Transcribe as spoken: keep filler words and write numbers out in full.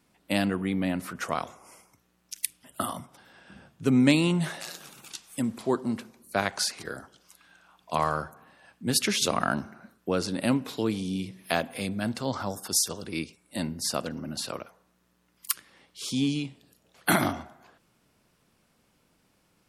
and a remand for trial. Um, the main important facts here are Mister Zarn was an employee at a mental health facility in southern Minnesota. He